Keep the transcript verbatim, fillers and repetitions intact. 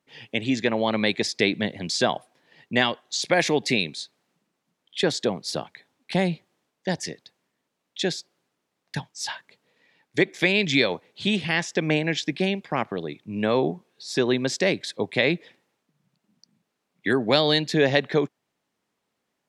and he's going to want to make a statement himself. Now, special teams, just don't suck, okay? That's it. Just don't suck. Vic Fangio, he has to manage the game properly. No silly mistakes, okay? You're well into a head coach